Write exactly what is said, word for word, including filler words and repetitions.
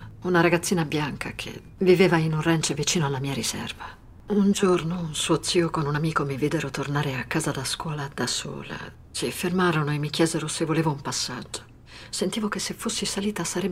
una ragazzina bianca che viveva in un ranch vicino alla mia riserva. Un giorno un suo zio con un amico mi videro tornare a casa da scuola da sola. Si fermarono e mi chiesero se volevo un passaggio. Sentivo che se fossi salita sarebbe